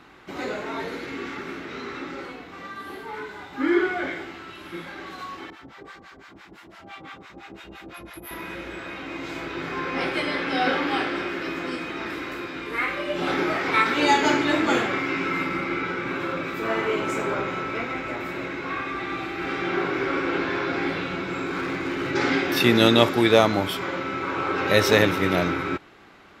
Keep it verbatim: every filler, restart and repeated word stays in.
Si no nos cuidamos, ese es el final.